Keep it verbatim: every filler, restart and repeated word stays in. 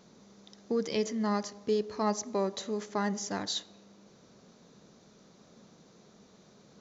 Would it not be possible to find such?